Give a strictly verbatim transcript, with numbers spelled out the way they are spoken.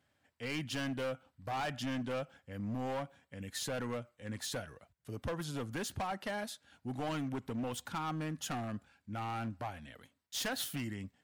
agender, bigender, and more, and et cetera, and et cetera. For the purposes of this podcast, we're going with the most common term, non-binary. Chest feeding